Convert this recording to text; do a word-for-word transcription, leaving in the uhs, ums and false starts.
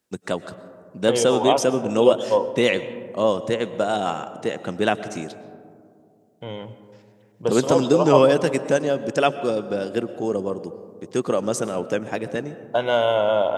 من الكوكب، ده أيوه بسبب هو إيه؟ قعد بسبب إن هو ثلاث شهور. تعب، آه تعب بقى تعب كان بيلعب كتير. إمم، طب بس أنت هو من ضمن بصراحة هواياتك التانية بتلعب ك ب غير الكورة برضه، بتقرأ مثلًا أو بتعمل حاجة تاني؟ أنا